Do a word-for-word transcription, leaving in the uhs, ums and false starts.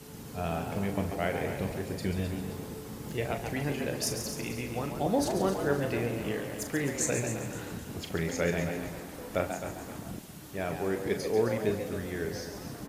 uh, coming up on Friday. Don't forget to tune in. Yeah, three hundred episodes, baby. One, almost one for every day of the year. It's pretty exciting. It's pretty exciting. That's, yeah, we're, it's already been three years.